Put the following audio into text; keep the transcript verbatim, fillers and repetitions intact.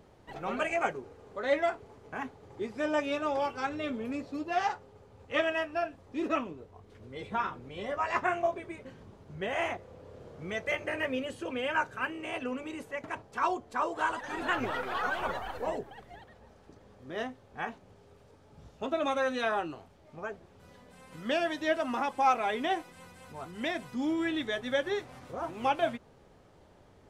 number के बाडू पड़ेलो हैं इස්සෙල්ලා කියන ඕවා කන්නේ මිනිස්සුද එහෙම නැත්නම් තිරසනුද මෙහා මේ බලහන් ඔබ මේ මෙතෙන්ට එන මිනිස්සු මේවා කන්නේ ලුණු මිරිස් එක්ක චව් චව් ගාලා තිරසන්නේ ඔව් මේ ඈ හොඳට මතක තියාගන්න මොකද මේ විදියට මහපාරයිනේ මේ දූවිලි වැඩි වැඩි මඩ